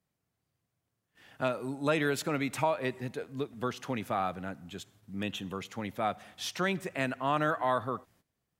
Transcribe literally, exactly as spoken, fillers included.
Uh, later, it's going to be taught, it, it, look, verse twenty-five, and I just mentioned verse twenty-five. Strength and honor are her